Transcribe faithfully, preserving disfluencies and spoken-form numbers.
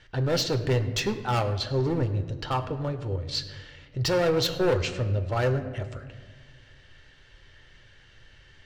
I must have been two hours hallooing at the top of my voice until I was hoarse from the violent effort.